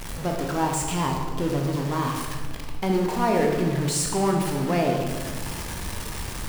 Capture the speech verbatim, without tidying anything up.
But the glass cat gave a little laugh and inquired in her scornful way,